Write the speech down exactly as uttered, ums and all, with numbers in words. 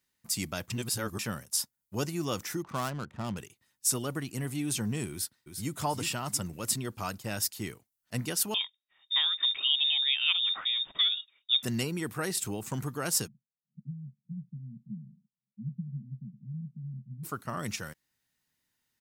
To you by Pnivisar Insurance. Whether you love true crime or comedy, celebrity interviews or news, you call the shots on what's in your podcast queue. And guess what? The Name Your Price tool from Progressive. For car insurance.